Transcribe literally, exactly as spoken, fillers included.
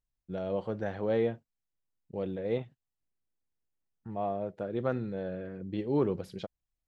لا واخدها هواية ولا ايه؟ ما تقريبا آه، بيقولوا بس مش